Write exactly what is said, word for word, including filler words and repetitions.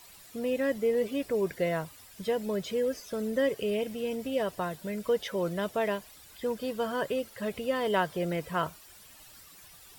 मेरा दिल ही टूट गया जब मुझे उस सुंदर एयरबीएनबी अपार्टमेंट को छोड़ना पड़ा क्योंकि वह एक घटिया इलाके में था।